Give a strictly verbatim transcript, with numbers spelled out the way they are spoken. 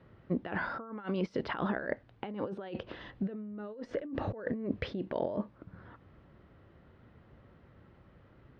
that her mom used to tell her. And it was like, the most important people